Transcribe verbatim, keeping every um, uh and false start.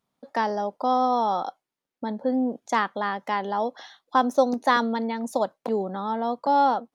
กัน แล้วก็มันเพิ่งจากลากัน แล้วความทรงจำมันยังสดอยู่เนาะ แล้วก็